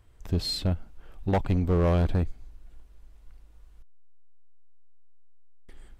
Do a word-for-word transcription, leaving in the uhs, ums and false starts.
this uh, locking variety.